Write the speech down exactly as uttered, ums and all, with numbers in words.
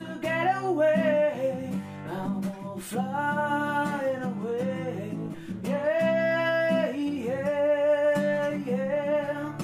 Get away, I'm flying away.